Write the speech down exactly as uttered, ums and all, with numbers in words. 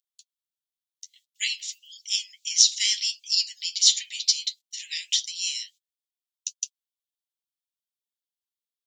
Rainfall in is fairly evenly distributed throughout the year.